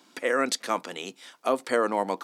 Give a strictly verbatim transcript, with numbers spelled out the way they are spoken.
parent company of Paranormal